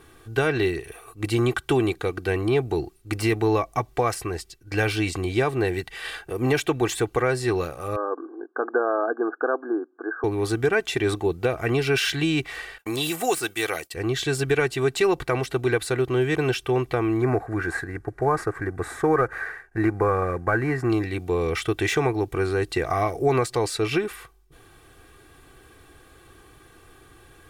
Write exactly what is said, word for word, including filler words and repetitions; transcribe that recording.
Далее, где никто никогда не был, где была опасность для жизни явная, ведь меня что больше всего поразило, когда один из кораблей пришел его забирать через год, да, они же шли не его забирать, они шли забирать его тело, потому что были абсолютно уверены, что он там не мог выжить среди папуасов, либо ссора, либо болезни, либо что-то еще могло произойти, а он остался жив.